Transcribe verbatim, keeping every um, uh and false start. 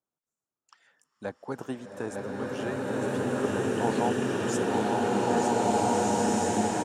La quadrivitesse d'un objet est définie comme la tangente d'une certaine vitesse.